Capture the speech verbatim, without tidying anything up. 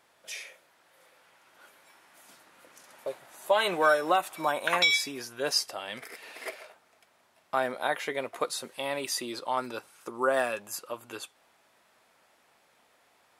If I can find where I left my anti-seize this time, I'm actually going to put some anti-seize on the threads of this